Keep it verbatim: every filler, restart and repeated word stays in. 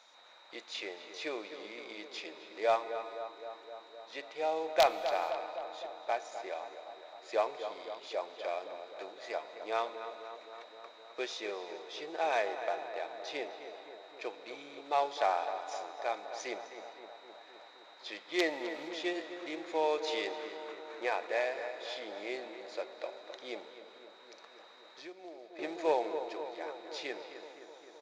一千手鱼一千两，一条甘蔗十八条，相喜相传独相娘。不想心爱伴良情，祝你谋杀此甘心。只因五心临火前，也得是人实毒饮。日暮偏逢逐阳情。